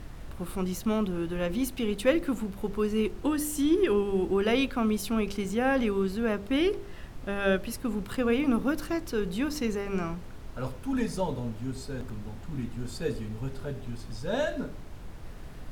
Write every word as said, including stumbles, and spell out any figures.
approfondissement de, de la vie spirituelle que vous proposez aussi aux, aux laïcs en mission ecclésiale et aux E A P, euh, puisque vous prévoyez une retraite diocésaine. Alors tous les ans dans le diocèse, comme dans tous les diocèses, il y a une retraite diocésaine.